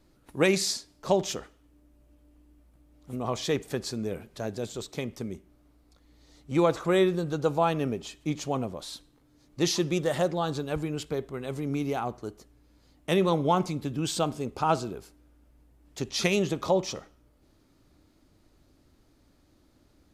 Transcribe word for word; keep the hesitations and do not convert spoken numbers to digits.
Race, culture. I don't know how shape fits in there. That just came to me. You are created in the divine image, each one of us. This should be the headlines in every newspaper and every media outlet. Anyone wanting to do something positive, to change the culture,